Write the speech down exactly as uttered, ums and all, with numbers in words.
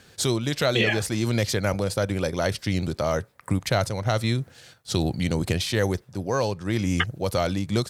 So literally, yeah. obviously, even next year now, I'm going to start doing like live streams with our group chats and what have you. So, you know, we can share with the world really what our league looks